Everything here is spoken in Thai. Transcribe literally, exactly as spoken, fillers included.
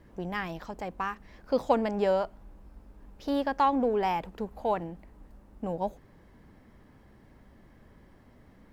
วินัยเข้าใจปะคือคนมันเยอะพี่ก็ต้องดูแลทุกๆคนหนูก็